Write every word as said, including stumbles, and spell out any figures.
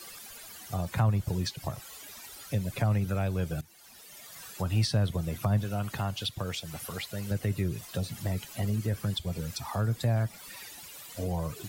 uh, county police department in the county that I live in. When he says when they find an unconscious person, the first thing that they do, it doesn't make any difference whether it's a heart attack or